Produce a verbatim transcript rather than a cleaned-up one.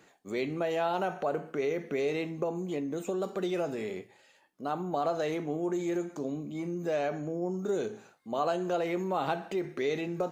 வெண்மையான பருப்பே பேரின்பம் என்று சொல்லப்படுகிறது. நம் மனதை மூடியிருக்கும் இந்த மூன்று மலங்களையும் அகற்றி பேரின்ப